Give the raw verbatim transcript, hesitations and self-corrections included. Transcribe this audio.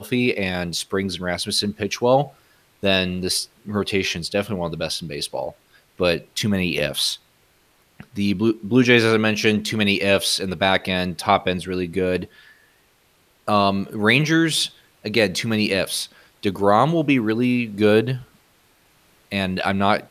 and Springs and Rasmussen pitch well, then this rotation is definitely one of the best in baseball. But too many ifs. The Blue, Blue Jays, as I mentioned, too many ifs in the back end. Top end's really good. Um, Rangers, again, too many ifs. DeGrom will be really good, and I'm not